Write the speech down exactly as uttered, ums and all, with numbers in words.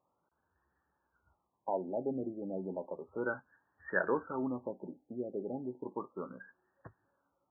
Al lado meridional de la cabecera se adosa una sacristía de grandes proporciones.